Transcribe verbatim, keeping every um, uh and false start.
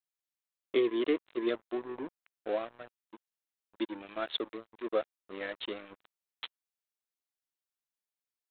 Ebire ebya bbululu ow'amazzi biri mu maaso g'enjuba eya kyenvu.